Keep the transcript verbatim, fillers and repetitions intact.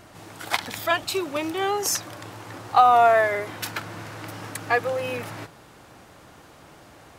The front two windows are, I believe,